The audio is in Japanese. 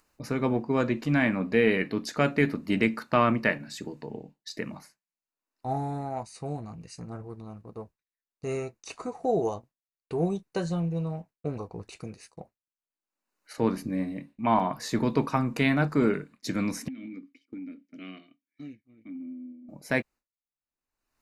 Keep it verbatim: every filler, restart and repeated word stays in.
それが僕はできないので、どっちかっていうとディレクターみたいな仕事をしてます。ああ、そうなんですね。なるほど、なるほど。で、聞く方はどういったジャンルの音楽を聞くんですか？そうですね。まあ、仕事関係なく自分の好きな音楽聴くんだったら、はいはい。あの最